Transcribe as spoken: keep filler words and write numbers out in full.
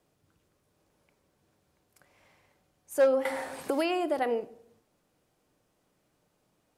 So the way that I'm